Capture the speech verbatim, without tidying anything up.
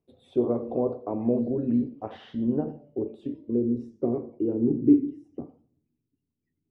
se rencontre en Mongolie, en Chine, au Turkménistan et en Ouzbékistan.